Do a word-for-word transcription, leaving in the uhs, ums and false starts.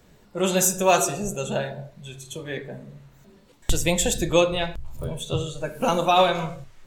Różne sytuacje się zdarzają w życiu człowieka. Przez większość tygodnia, powiem szczerze, że tak planowałem